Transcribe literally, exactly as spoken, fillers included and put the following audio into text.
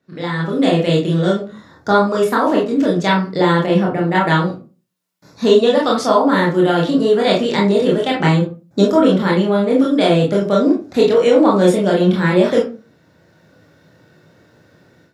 là vấn đề về tiền lương, còn mười sáu phẩy chín phần trăm là về hợp đồng lao động. Thì như các con số mà vừa rồi Khiết Nhi với lại Thúy Anh giới thiệu với các bạn, những cú điện thoại liên quan đến vấn đề tư vấn thì chủ yếu mọi người sẽ gọi điện thoại để tư